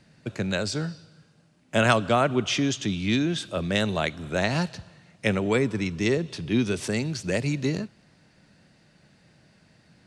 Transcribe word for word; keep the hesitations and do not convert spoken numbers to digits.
Nebuchadnezzar, and how God would choose to use a man like that in a way that he did to do the things that he did?